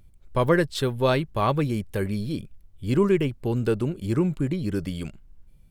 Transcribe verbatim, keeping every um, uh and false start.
பவழச் செவ்வாய் பாவையைத் தழீஇ இருளிடைப் போந்ததும் இரும்பிடி இறுதியும்